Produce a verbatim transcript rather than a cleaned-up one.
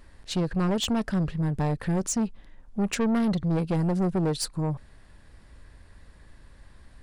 She acknowledged my compliment by a curtsy, which reminded me again of the village school.